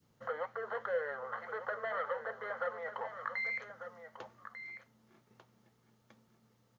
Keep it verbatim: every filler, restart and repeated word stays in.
Yo pienso que sí depende de la razón que piensa, Mieko. ¿Qué piensa, Mieko?